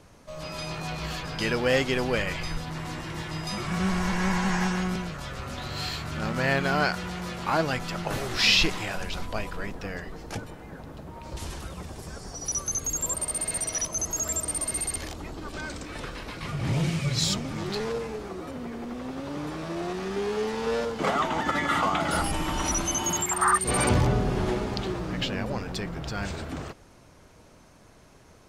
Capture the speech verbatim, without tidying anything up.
Get away, get away. No, man, I, I like to... Oh, shit, yeah, there's a bike right there. Sweet. Now opening fire. Actually, I want to take the time to...